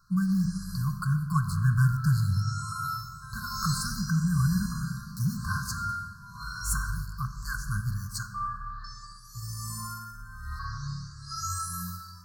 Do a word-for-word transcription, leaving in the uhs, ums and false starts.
मैले त्यो कामको जिम्मेवारी त लिएँ, तर कसरी गर्ने भनेर केही थाहा छैन। साह्रै अत्यास लागिरहेछ।